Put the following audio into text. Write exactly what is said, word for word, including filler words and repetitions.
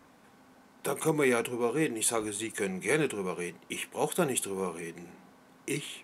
Dann können wir ja drüber reden. Ich sage, Sie können gerne drüber reden. Ich brauche da nicht drüber reden. Ich